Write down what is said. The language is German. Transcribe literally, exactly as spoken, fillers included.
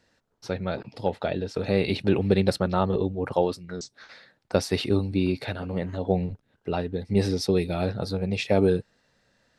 sag ich mal, drauf geil ist. So, hey, ich will unbedingt, dass mein Name irgendwo draußen ist, dass ich irgendwie, keine Ahnung, in Erinnerung bleibe. Mir ist es so egal. Also wenn ich sterbe,